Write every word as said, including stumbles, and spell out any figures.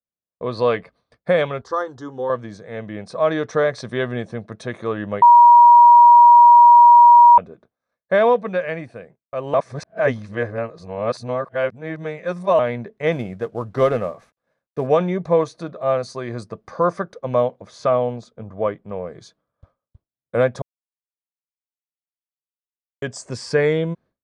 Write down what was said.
I was like, hey, I'm going to try and do more of these ambience audio tracks. If you have anything particular, you might... Hey, I'm open to anything. I love need me find any that were good enough. The one you posted, honestly, has the perfect amount of sounds and white noise. And I told it's the same